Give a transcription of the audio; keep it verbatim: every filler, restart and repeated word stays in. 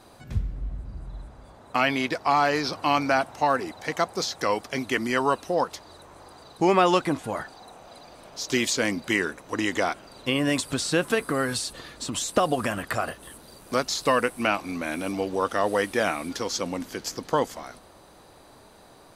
I need eyes on that party. Pick up the scope and give me a report. Who am I looking for? Steve saying Beard. What do you got? Anything specific, or is some stubble gonna cut it? Let's start at Mountain Men, and we'll work our way down until someone fits the profile.